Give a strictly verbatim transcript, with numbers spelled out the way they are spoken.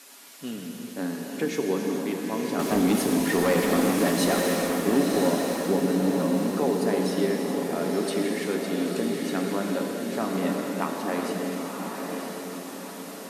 嗯嗯，这是我努力的方向。但与此同时，我也常常在想，如果我们能够在一些呃，尤其是涉及真理相关的上面打下一些